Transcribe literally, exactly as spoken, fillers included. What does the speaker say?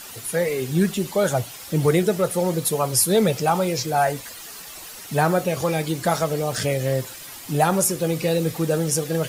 יוטיוב, כל אחד, הם בונים את הפלטפורמה בצורה מסוימת, למה יש לייק, למה אתה יכול להגיב ככה ולא אחרת, למה סרטונים כאלה מקודמים וסרטונים אחרים,